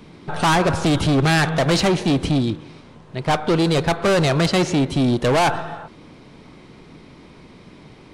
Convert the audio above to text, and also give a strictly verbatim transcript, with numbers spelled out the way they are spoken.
คล้ายกับ ซี ที มากแต่ไม่ใช่ ซี ที นะครับตัว Linear Coupler เนี่ยไม่ใช่ ซี ที แต่ว่า